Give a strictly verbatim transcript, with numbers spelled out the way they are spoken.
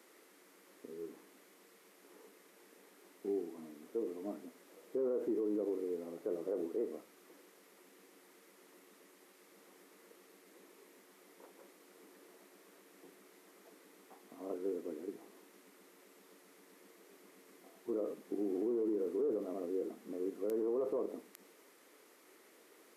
Oh, questo è domani. Se avessi solo da volere, se la tre voleva. Ah, deve pagare. Ora, voglio dire, dove è la mia maravilla? Ma vi farei con la sorta.